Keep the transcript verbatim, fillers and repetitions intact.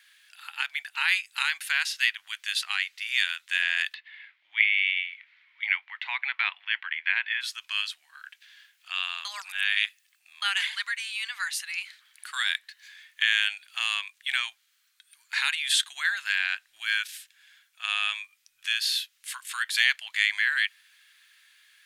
I mean, I, I'm fascinated with this idea that we, you know, we're talking about liberty. That is the buzzword. Uh, or out at Liberty University. Correct. And, um, you know, how do you square that with um, this, for, for example, gay marriage?